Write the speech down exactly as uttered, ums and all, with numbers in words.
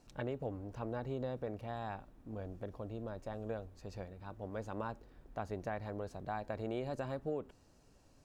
อันนี้ผมทำหน้าที่ได้เป็นแค่เหมือนเป็นคนที่มาแจ้งเรื่องเฉยๆนะครับผมไม่สามารถตัดสินใจแทนบริษัทได้แต่ทีนี้ถ้าจะให้พูด